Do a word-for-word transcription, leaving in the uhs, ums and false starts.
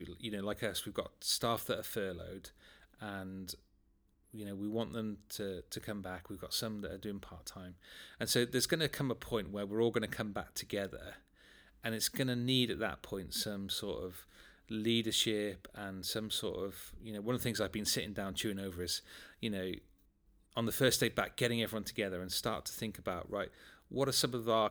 you know, like us, we've got staff that are furloughed, and you know, we want them to, to come back. We've got some that are doing part-time. And so there's going to come a point where we're all going to come back together, and it's going to need at that point some sort of leadership and some sort of, you know, one of the things I've been sitting down chewing over is, you know, on the first day back, getting everyone together and start to think about, right, what are some of our